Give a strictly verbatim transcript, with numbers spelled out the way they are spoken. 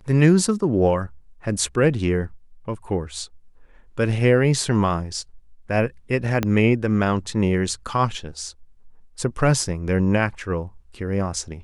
The news of the war had spread here, of course, but Harry surmised that it had made the mountaineers cautious, suppressing their natural curiosity.